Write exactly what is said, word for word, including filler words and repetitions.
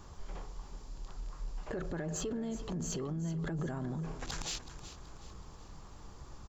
Корпоративная пенсионная программа.